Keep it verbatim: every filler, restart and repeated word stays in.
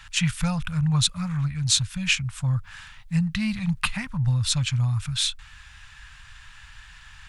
she felt and was utterly insufficient for, indeed incapable of such an office.